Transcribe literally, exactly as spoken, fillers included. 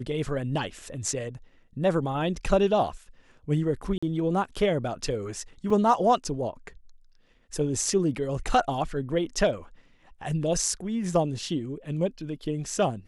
gave her a knife and said, "Never mind, cut it off. When you are queen, you will not care about toes. You will not want to walk." So the silly girl cut off her great toe, and thus squeezed on the shoe and went to the king's son.